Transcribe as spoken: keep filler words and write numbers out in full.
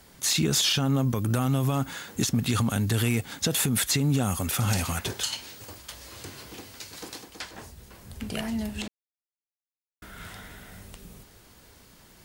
Zirschana Bogdanova ist mit ihrem Andrei seit fünfzehn Jahren verheiratet.